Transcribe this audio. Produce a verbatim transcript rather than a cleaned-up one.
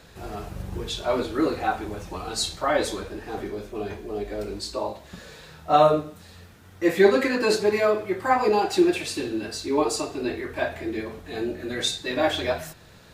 uh, which I was really happy with. When I was surprised with and happy with when I when I got it installed. Um, if you're looking at this video, you're probably not too interested in this. You want something that your pet can do, and and there's they've actually got